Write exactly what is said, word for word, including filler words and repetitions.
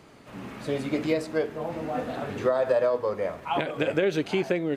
As soon as you get the S grip, drive that elbow down. Now, th there's a key thing we're